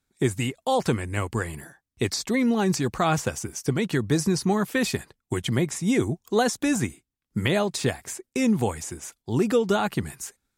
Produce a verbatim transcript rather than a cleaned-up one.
is the ultimate no-brainer. It streamlines your processes to make your business more efficient, which makes you less busy. Mail checks, invoices, legal documents,